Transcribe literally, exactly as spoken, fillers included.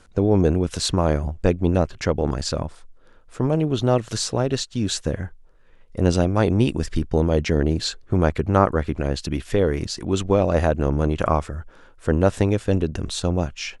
The woman, with a smile, begged me not to trouble myself, for money was not of the slightest use there, and as I might meet with people in my journeys whom I could not recognize to be fairies, it was well I had no money to offer, for nothing offended them so much